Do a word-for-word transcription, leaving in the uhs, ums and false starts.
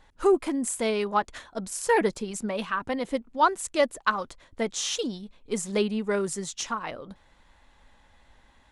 Who can say what absurdities may happen if it once gets out that she is Lady Rose's child?"